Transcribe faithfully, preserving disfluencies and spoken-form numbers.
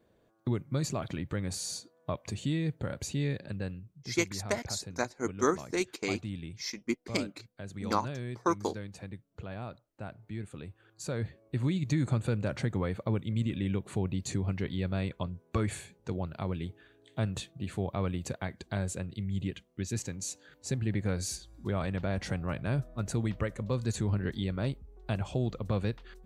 It would most likely bring us up to here, perhaps here, and then this she expects that her birthday like, cake ideally. should be pink, but as we all know, purple. Things don't tend to play out that beautifully. So if we do confirm that trigger wave, I would immediately look for the two hundred E M A on both the one hourly and the four hourly to act as an immediate resistance, simply because we are in a bear trend right now. Until we break above the two hundred E M A and hold above it,